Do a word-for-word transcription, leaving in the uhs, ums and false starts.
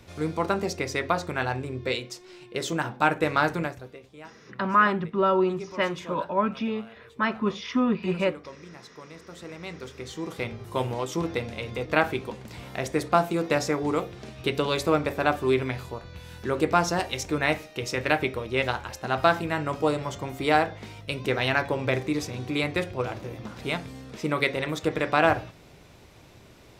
Lo importante es que sepas que una landing page es una parte más de una estrategia. A mind-blowing sensual orgy, Mike was sure he had. Si lo combinas con estos elementos que surgen como surten de tráfico a este espacio, te aseguro que todo esto va a empezar a fluir mejor. Lo que pasa es que una vez que ese tráfico llega hasta la página, no podemos confiar en que vayan a convertirse en clientes por arte de magia, sino que tenemos que preparar